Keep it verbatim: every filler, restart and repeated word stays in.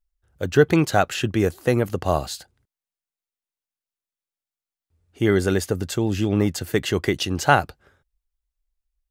A dripping tap should be a thing of the past. Here is a list of the tools you will need to fix your kitchen tap.